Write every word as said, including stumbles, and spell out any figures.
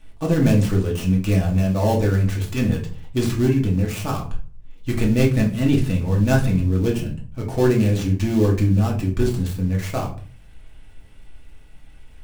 Other men's religion, again, and all their interest in it, is rooted in their shop. You can make them anything or nothing in religion, according as you do or do not do business in their shop.